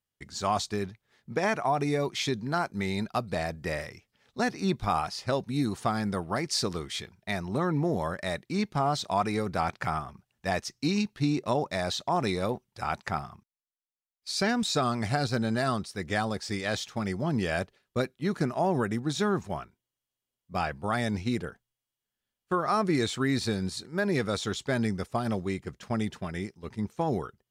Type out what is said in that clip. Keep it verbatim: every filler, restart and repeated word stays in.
Exhausted? Bad audio should not mean a bad day. Let E P O S help you find the right solution and learn more at E P O S audio dot com. That's E P O S audio dot com. Samsung hasn't announced the Galaxy S twenty-one yet, but you can already reserve one. By Brian Heater. For obvious reasons, many of us are spending the final week of twenty twenty looking forward.